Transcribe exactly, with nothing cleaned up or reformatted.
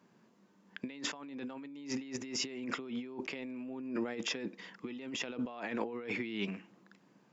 Names found in the nominees list this year include Eu Keng Mun Richard, William Shellabar, and Ore Huiying.